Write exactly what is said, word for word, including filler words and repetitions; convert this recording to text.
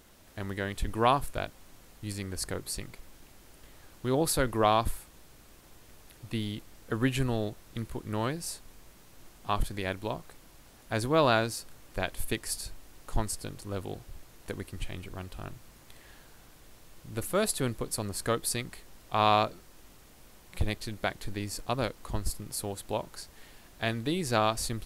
and we're going to graph that using the scope sync. We also graph the original input noise after the add block, as well as that fixed constant level that we can change at runtime. The first two inputs on the scope sync are connected back to these other constant source blocks, and these are simply